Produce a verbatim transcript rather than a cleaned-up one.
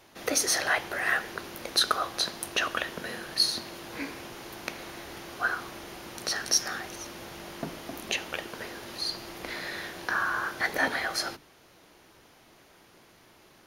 This is a light brown. It's called chocolate mousse. Mm. Well, it sounds nice. Chocolate mousse. Uh, and then I also